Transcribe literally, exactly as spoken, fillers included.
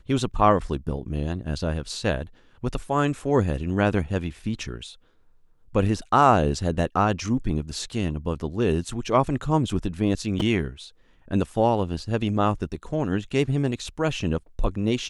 He was a powerfully built man, as I have said, with a fine forehead and rather heavy features. But his eyes had that odd drooping of the skin above the lids which often comes with advancing years, and the fall of his heavy mouth at the corners gave him an expression of pugnacious